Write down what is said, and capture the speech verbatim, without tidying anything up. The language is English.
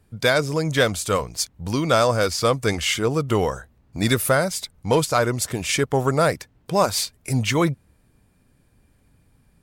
Dazzling gemstones. Blue Nile has something she'll adore. Need it fast? Most items can ship overnight. Plus, enjoy